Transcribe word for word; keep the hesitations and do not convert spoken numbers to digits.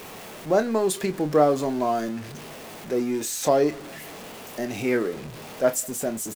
when most people browse online, they use sight and hearing. That's the senses